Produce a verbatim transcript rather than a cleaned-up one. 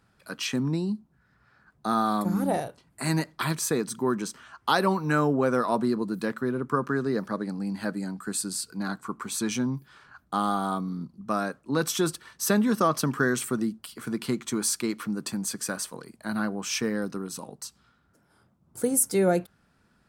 a chimney. Um, Got it. And it, I have to say it's gorgeous. I don't know whether I'll be able to decorate it appropriately. I'm probably going to lean heavy on Chris's knack for precision. Um, but let's just send your thoughts and prayers for the for the cake to escape from the tin successfully, and I will share the results. Please do. I